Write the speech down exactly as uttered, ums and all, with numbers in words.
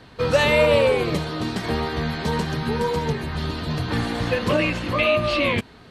They... Then please meet you.